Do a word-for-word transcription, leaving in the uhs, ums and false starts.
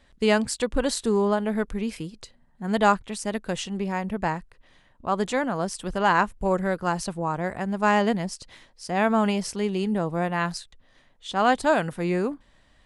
The youngster put a stool under her pretty feet, and the doctor set a cushion behind her back, while the journalist, with a laugh, poured her a glass of water, and the violinist ceremoniously leaned over and asked, "Shall I turn for you?"